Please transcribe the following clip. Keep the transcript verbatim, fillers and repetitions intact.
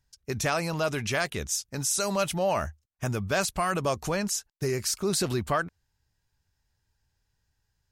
Italian leather jackets, and so much more. And the best part about Quince, they exclusively partner